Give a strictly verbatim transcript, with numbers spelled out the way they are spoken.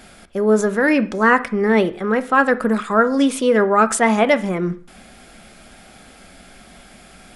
It was a very black night, and my father could hardly see the rocks ahead of him.